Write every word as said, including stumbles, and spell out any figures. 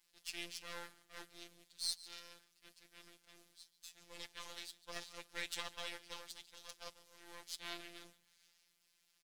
Change now, no game with despair. Can't take any things. Too many penalties. Flash, great job by your killers. They kill them up. We were standing in.